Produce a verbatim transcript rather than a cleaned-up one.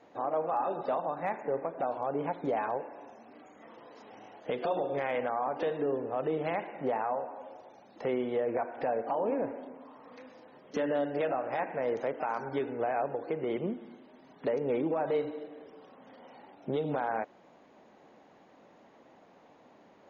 Họ đâu có ở chỗ họ hát được, bắt đầu họ đi hát dạo. Thì có một ngày nọ trên đường họ đi hát dạo thì gặp trời tối rồi, cho nên cái đoàn hát này phải tạm dừng lại ở một cái điểm để nghỉ qua đêm. Nhưng mà